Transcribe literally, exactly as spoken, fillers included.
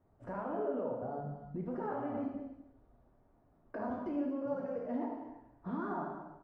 കാണാനല്ലോ ഇപ്പൊ കാറിലെത്തി കറക്റ്റ് ഇരുന്നൂറ് നടക്കല്ലേ. ഏഹ് ആ